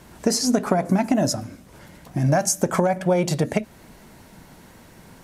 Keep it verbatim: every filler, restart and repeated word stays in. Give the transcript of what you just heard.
This is the correct mechanism, and that's the correct way to depict